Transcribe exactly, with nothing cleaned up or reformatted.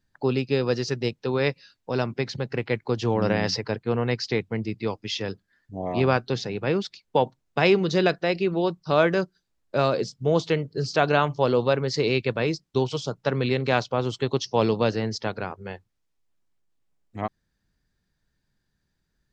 कोहली के वजह से देखते हुए ओलंपिक्स में क्रिकेट को जोड़ रहे हैं, हम्म। ऐसे करके उन्होंने एक स्टेटमेंट दी थी ऑफिशियल। ये हाँ। बात तो सही भाई उसकी पॉप भाई मुझे लगता है कि वो थर्ड मोस्ट इंस्टाग्राम फॉलोवर में से एक है भाई। दो सौ सत्तर मिलियन के आसपास उसके कुछ फॉलोवर्स हैं इंस्टाग्राम में। हाँ।